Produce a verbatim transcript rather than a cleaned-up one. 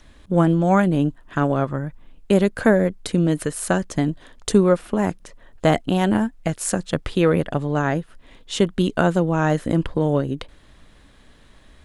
One morning, however, it occurred to Missus Sutton to reflect that Anna, at such a period of life, should be otherwise employed.